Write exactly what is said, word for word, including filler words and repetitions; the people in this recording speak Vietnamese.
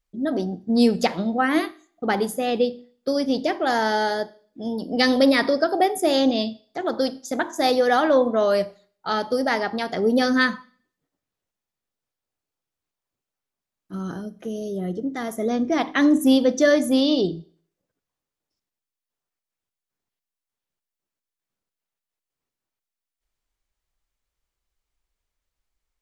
nó bị nhiều chặng quá. Thôi bà đi xe đi, tôi thì chắc là gần bên nhà tôi có cái bến xe nè, chắc là tôi sẽ bắt xe vô đó luôn, rồi ờ, tôi với bà gặp nhau tại Quy Nhơn ha. Ờ, ok, giờ chúng ta sẽ lên kế hoạch ăn gì và chơi gì.